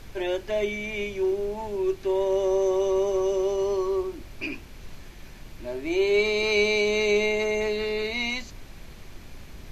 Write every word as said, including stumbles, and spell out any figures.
હૃદયુતો નવી